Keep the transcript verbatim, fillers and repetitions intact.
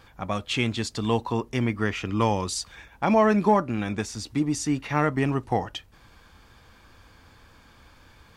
about changes to local immigration laws. I'm Warren Gordon, and this is B B C Caribbean Report.